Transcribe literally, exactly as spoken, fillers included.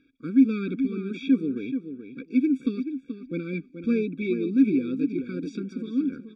I relied upon your chivalry. I even thought, when I played being Olivia, that you had a sense of honor.